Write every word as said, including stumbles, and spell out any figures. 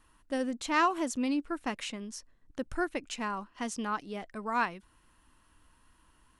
Though the Tao has many perfections, the perfect Tao has not yet arrived.